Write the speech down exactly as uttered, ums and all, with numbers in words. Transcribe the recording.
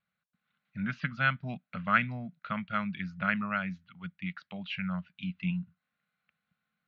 In this example, a vinyl compound is dimerized with the expulsion of ethene.